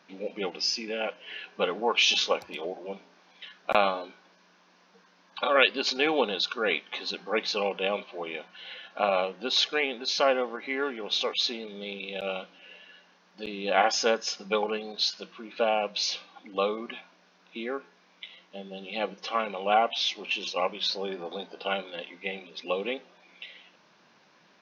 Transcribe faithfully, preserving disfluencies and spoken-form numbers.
you won't be able to see that, but it works just like the old one. Um, Alright, this new one is great because it breaks it all down for you. Uh, this screen, this side over here, you'll start seeing the uh, the assets, the buildings, the prefabs load here. And then you have the time elapsed, which is obviously the length of time that your game is loading.